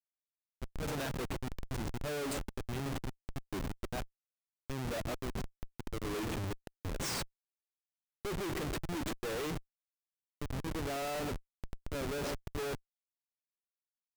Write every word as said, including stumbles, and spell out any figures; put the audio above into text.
Present application knows the other relation. If we continue today, moving on, uh, let's